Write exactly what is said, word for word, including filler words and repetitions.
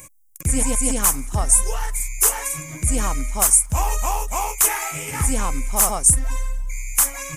Sie, Sie, Sie haben Post. Sie haben Post. Sie haben Post.